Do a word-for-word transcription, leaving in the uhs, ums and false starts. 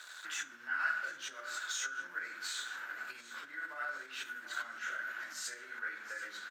to not adjust certain rates in clear violation of this contract and set a rate that is